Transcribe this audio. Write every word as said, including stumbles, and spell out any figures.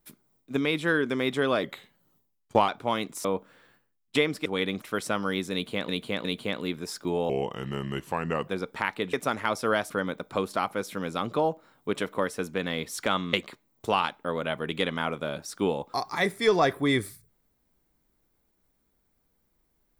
the major, the major like plot points. So James gets waiting for some reason. He can't, he can't, he can't leave the school. And then they find out there's a package. It's on house arrest for him at the post office from his uncle, which of course has been a scum fake plot or whatever to get him out of the school. I feel like we've